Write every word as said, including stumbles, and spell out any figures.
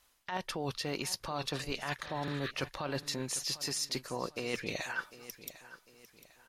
Atwater is part of the Athlone Metropolitan Statistical Area.